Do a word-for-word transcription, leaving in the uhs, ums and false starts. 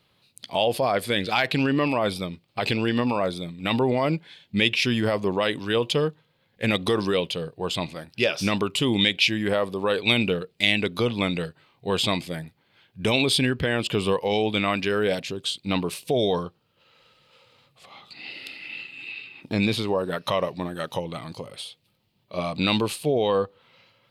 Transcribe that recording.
All five things. I can rememorize them. I can rememorize them. Number one, make sure you have the right realtor and a good realtor or something. Yes. Number two, make sure you have the right lender and a good lender or something. Don't listen to your parents because they're old and on geriatrics. Number four, fuck. And this is where I got caught up when I got called out in class. Uh, number four,